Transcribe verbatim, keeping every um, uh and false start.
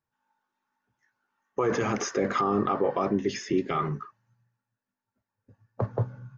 Heute hat der Kahn aber ordentlich Seegang.